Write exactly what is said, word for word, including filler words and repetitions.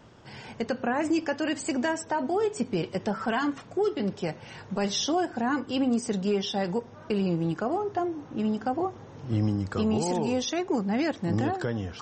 Это праздник, который всегда с тобой теперь. Это храм в Кубинке. Большой храм имени Сергея Шойгу. Или имени кого он там? Имени кого? Имени кого? Имени Сергея Шойгу, наверное, Нет, да? Нет, конечно.